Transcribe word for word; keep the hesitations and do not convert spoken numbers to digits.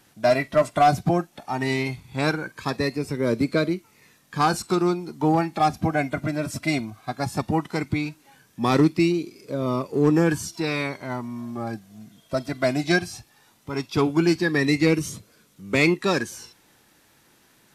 director of transport आणि हेर खात्याचे सगळे अधिकारी, खास करून गोवन ट्रान्सपोर्ट एंटरप्रिनर स्कीम हाका सपोर्ट करपी मारुती ओनर्सचे तांचे मॅनेजर्स, परत चौगुलेचे मॅनेजर्स, बँकर्स